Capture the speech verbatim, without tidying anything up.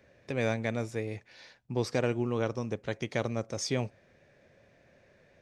Te me dan ganas de buscar algún lugar donde practicar natación.